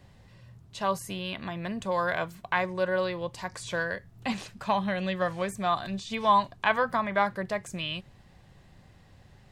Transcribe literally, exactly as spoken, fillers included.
Chelsea, my mentor, of I literally will text her and call her and leave her a voicemail, and she won't ever call me back or text me.